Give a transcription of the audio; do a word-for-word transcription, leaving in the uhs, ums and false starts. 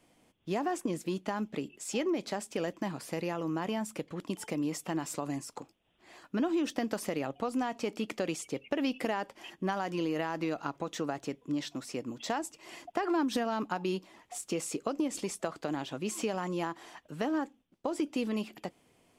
Ja vás dnes vítam pri siedmej časti letného seriálu Mariánske pútnické miesta na Slovensku. Mnohí už tento seriál poznáte, tí, ktorí ste prvýkrát naladili rádio a počúvate dnešnú siedmu časť, tak vám želám, aby ste si odniesli z tohto nášho vysielania veľa pozitívnych tak